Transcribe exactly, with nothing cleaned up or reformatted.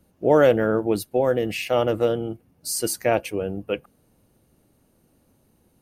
Warrener was born in Shaunavon, Saskatchewan but